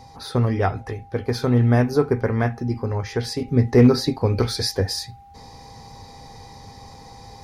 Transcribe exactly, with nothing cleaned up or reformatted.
sono gli altri, perché sono il mezzo che permette di conoscersi mettendosi contro se stessi.